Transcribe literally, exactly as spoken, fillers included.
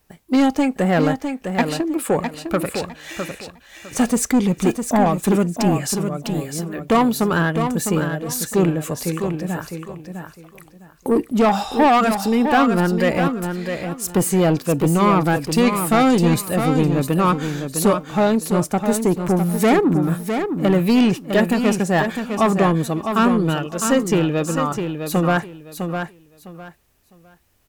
Men jag tänkte hellre, jag tänkte hellre action before action perfection. Before, perfection. Så att det skulle bli det skulle av, för det var det av, som var grejen. De som är de intresserade som skulle få tillgång till det här. Och jag har, eftersom jag inte använde ett, ett speciellt webbinarverktyg för just Evergreen Webinar, så har jag inte någon statistik på vem, eller vilka kanske jag ska säga, av de som anmälde sig till webbinar som var som var